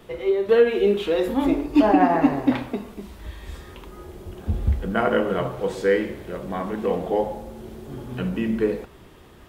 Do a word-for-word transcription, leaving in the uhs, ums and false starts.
Uh, very interesting. And now that we have say that Mammy don't call and be paid.